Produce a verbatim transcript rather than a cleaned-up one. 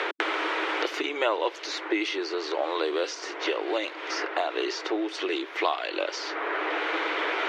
The female of the species has only vestigial wings and is totally flyless.